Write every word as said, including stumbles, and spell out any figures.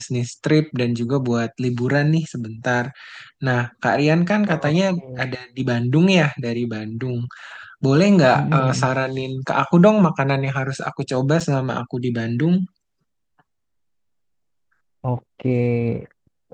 bisnis trip dan juga buat liburan nih sebentar. Nah, Kak Rian kan katanya Oke. ada di Bandung ya, dari Bandung. Boleh nggak eh, Mm-mm. saranin ke aku dong makanan yang harus aku coba selama aku di Bandung? Oke.